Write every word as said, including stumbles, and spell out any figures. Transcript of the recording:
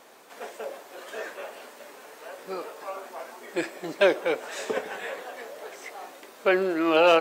เป็น